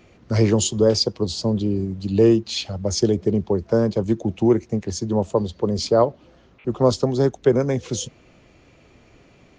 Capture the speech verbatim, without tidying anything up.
Na região sudoeste, a produção de, de leite, a bacia leiteira é importante, a avicultura, que tem crescido de uma forma exponencial. E o que nós estamos é recuperando a infraestrutura